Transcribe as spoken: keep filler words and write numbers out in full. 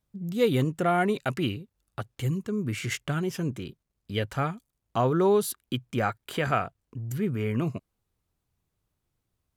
द्ययन्त्राणि अपि अत्यन्तं विशिष्टानि सन्ति, यथा औलोस् इत्याख्यः द्विवेणुः।